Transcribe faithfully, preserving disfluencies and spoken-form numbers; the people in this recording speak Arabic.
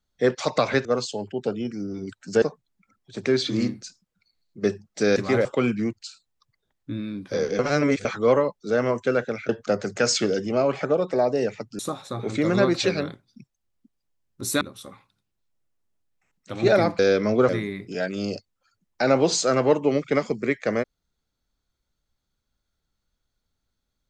هي بتتحط على الحيطه، جرس الصغنطوطه دي ال- زي بتتلبس في امم الايد، بت تبقى كتير في عارف. كل البيوت. امم فاهم. آه، مثلا في حجاره زي ما قلت لك، الحاجات بتاعت الكسر القديمه او الحجارات العاديه لحد دلوقتي. صح صح، وفي انت منها ذوقك حلو بيتشحن. يعني. بس يعني بصراحة انت في العاب ممكن آه، موجوده قوي تلاقي. يعني. انا بص، انا برضو ممكن اخد بريك كمان.